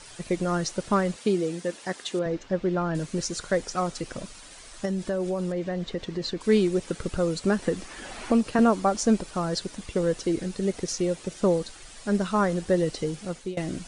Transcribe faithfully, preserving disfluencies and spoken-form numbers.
recognised the fine feeling that actuates every line of Missus Craik's article, and though one may venture to disagree with the proposed method, one cannot but sympathise with the purity and delicacy of the thought, and the high nobility of the aim.